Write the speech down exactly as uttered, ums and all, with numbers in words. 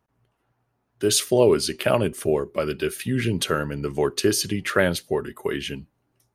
This flow is accounted for by the diffusion term in the vorticity transport equation.